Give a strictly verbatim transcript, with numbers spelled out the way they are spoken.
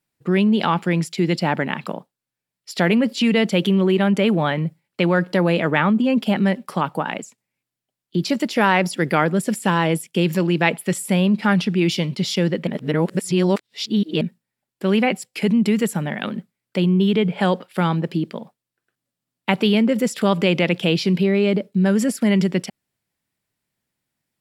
bring the offerings to the tabernacle. Starting with Judah taking the lead on day one, they worked their way around the encampment clockwise. Each of the tribes, regardless of size, gave the Levites the same contribution to show that the Levites couldn't do this on their own. They needed help from the people. At the end of this twelve-day dedication period, Moses went into the